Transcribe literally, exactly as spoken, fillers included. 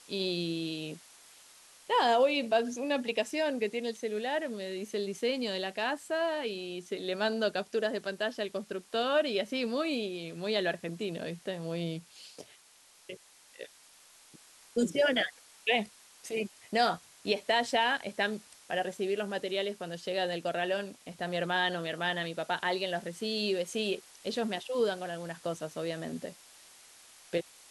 Y nada, voy a una aplicación que tiene el celular, me dice el diseño de la casa y se, le mando capturas de pantalla al constructor y así, muy, muy a lo argentino, ¿viste? Muy... Funciona. Re, sí. No, y está ya, están para recibir los materiales cuando llegan del corralón, está mi hermano, mi hermana, mi papá, alguien los recibe, sí, ellos me ayudan con algunas cosas, obviamente.